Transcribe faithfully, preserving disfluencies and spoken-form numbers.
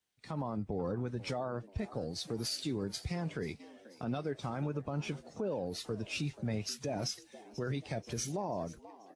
come on board with a jar of pickles for the steward's pantry, another time with a bunch of quills for the chief mate's desk where he kept his log,